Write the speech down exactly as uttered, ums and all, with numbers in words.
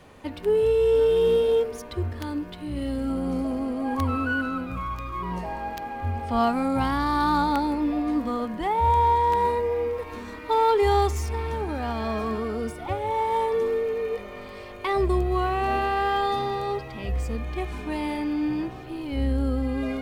Dreams to come true, for around the bend all your sorrows end, and the world takes a different